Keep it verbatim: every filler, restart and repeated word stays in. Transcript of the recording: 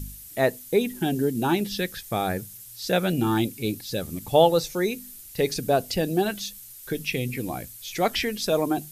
at eight hundred, nine six five, seven nine eight seven. The call is free, takes about ten minutes, could change your life. Structured Settlement